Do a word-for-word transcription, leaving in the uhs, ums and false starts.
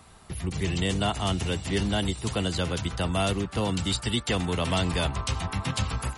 Filoham-pirenena Andra Rajoelina nitokana zava-bita maro tao amin'ny distrika Moramanga.